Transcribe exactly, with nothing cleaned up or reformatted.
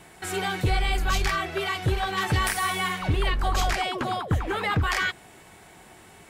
Si no quieres bailar, mira aquí no das la talla. Mira cómo vengo, no me apalanco.